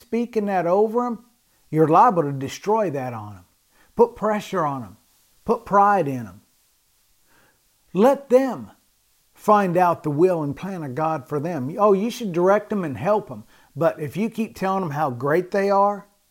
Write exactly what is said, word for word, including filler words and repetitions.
speaking that over them, you're liable to destroy that on them. Put pressure on them. Put pride in them. Let them find out the will and plan of God for them. Oh, you should direct them and help them. But if you keep telling them how great they are,